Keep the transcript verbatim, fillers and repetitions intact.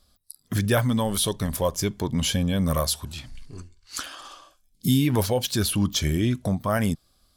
видяхме много висока инфлация по отношение на разходи. И в общия случай компании